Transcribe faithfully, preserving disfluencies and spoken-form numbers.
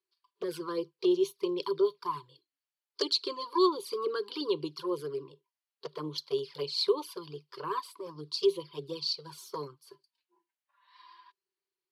называют перистыми облаками. Тучкины волосы не могли не быть розовыми, потому что их расчесывали красные лучи заходящего солнца.